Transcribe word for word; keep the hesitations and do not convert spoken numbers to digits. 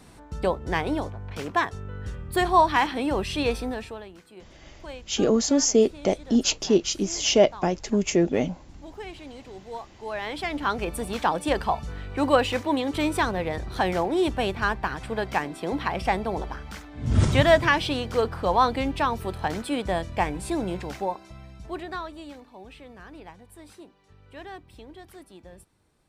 有男友的陪伴。最后还很有事业心的说了一句 She also said that each cage is shared by two children. 不愧是女主播，果然擅长给自己找借口。如果是不明真相的人，很容易被她打出的感情牌煽动了吧？觉得她是一个渴望跟丈夫团聚的感性女主播。不知道叶映彤是哪里来的自信，觉得凭着自己的